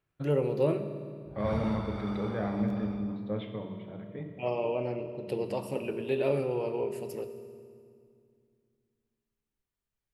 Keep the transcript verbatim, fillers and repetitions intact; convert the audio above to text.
قبل رمضان. اه، لما كنت بتقولي عمتي في المستشفى ومش عارف ايه. اه، وانا كنت بتأخر بالليل قوي، هو هو الفترة دي.